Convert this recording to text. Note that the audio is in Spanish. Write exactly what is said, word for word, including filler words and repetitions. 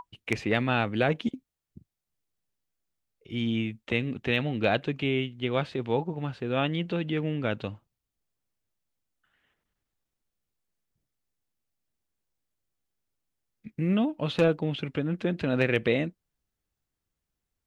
que se llama Blacky. Y ten- tenemos un gato que llegó hace poco, como hace dos añitos, llegó un gato. No, o sea, como sorprendentemente, no, de repente.